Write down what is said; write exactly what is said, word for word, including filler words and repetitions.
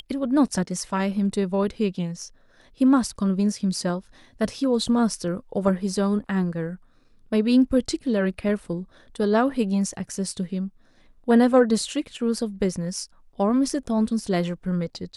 It would not satisfy him to avoid Higgins. He must convince himself that he was master over his own anger, by being particularly careful to allow Higgins access to him, whenever the strict rules of business or Mister Taunton's leisure permitted.